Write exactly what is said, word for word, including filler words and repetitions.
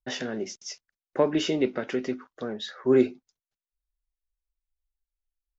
nationalists, publishing the patriotic poems Hooray!